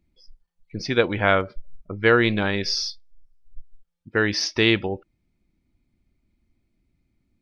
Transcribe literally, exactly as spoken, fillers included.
you can see that we have a very nice, very stable